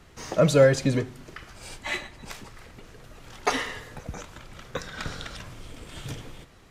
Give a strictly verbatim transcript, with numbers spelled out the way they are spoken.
I'm sorry, excuse me.